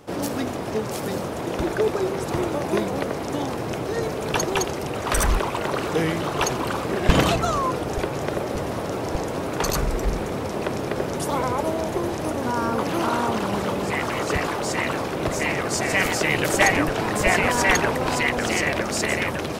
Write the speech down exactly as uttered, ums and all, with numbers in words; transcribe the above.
Sandal, sandal, sandal, sandal, sandal, sandal, sandal, sandal.